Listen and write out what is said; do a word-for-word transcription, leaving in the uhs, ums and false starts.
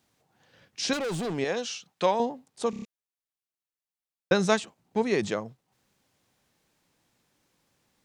Czy rozumiesz to, co ten zaś powiedział?